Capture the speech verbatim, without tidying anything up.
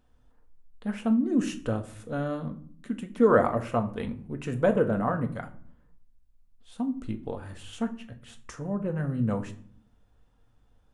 There's some new stuff, uh, Cuticura or something, which is better than Arnica. Some people have such extraordinary noses.